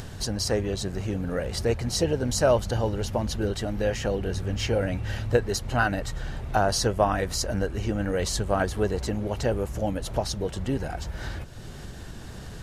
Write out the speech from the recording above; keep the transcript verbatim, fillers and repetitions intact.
and the saviours of the human race. They consider themselves to hold the responsibility on their shoulders of ensuring that this planet uh, survives and that the human race survives with it in whatever form it's possible to do that.